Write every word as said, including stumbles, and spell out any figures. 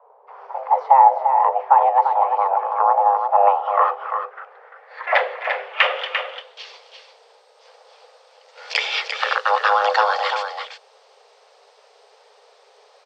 Sir, sir, before you listen to him, I want to listen to me. I, I want to go on.